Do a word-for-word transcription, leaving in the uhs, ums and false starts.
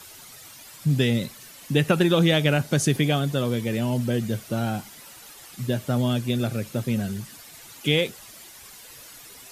de, de esta trilogía, que era específicamente lo que queríamos ver, ya está, ya estamos aquí en la recta final. ¿Qué,